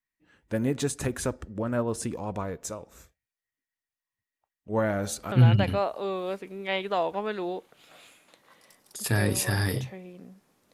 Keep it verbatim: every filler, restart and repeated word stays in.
then it just takes up one L L C all by itself. Whereas นะแต่ก็เออไงต่อก็ไม่รู้ใช่ใช่